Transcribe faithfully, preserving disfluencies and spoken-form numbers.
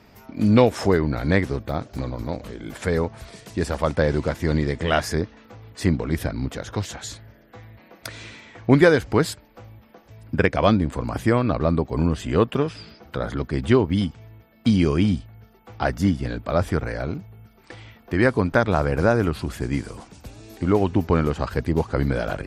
No fue una anécdota, no, no, no. El feo y esa falta de educación y de clase simbolizan muchas cosas. Un día después, recabando información, hablando con unos y otros, tras lo que yo vi y oí allí en el Palacio Real, te voy a contar la verdad de lo sucedido. Y luego tú pones los adjetivos que a mí me da la risa.